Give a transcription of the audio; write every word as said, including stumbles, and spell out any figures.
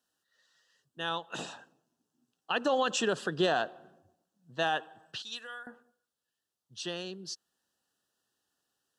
Now, I don't want you to forget that Peter, James,